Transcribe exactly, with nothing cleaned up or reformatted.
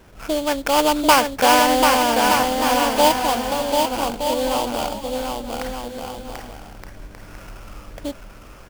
คือมันก็ลำบากใจก็ขอโทษขอโทษเราแบบ